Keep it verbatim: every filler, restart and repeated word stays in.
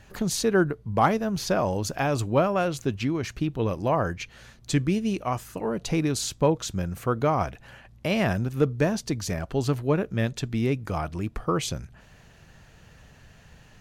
considered by themselves, as well as the Jewish people at large, to be the authoritative spokesman for God, and the best examples of what it meant to be a godly person.